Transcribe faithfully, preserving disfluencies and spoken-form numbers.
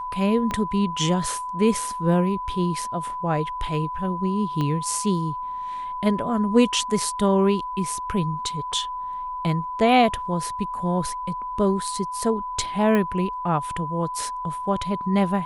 came to be just this very piece of white paper we here see, and on which the story is printed. And that was because it boasted so terribly afterwards of what had never